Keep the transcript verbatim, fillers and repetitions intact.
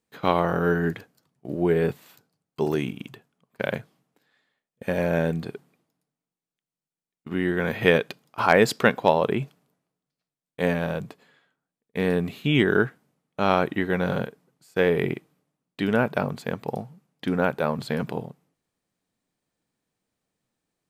card with bleed. Okay. And we're going to hit highest print quality. And in here, uh, you're going to say, do not downsample, do not downsample.